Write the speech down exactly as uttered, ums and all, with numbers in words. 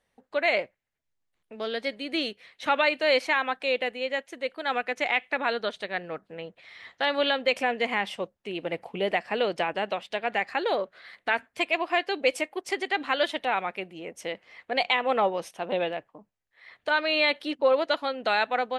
করে বললো যে দিদি, সবাই তো এসে আমাকে এটা দিয়ে যাচ্ছে, দেখুন আমার কাছে একটা ভালো দশ টাকার নোট নেই। তো আমি বললাম, দেখলাম যে হ্যাঁ সত্যি, মানে খুলে দেখালো যা যা দশ টাকা দেখালো, তার থেকে হয়তো বেছে কুচ্ছে যেটা ভালো সেটা আমাকে দিয়েছে। মানে এমন অবস্থা ভেবে দেখো। তো আমি আহ, কি করব তখন, দয়া পড়া